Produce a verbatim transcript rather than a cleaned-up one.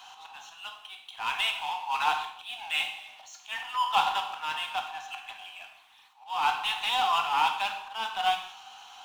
वसल्लम के घराने को मुनाफिकीन ने स्कैंडलों का हदफ बनाने का फैसला कर लिया। वो आते थे और आकर तरह तरह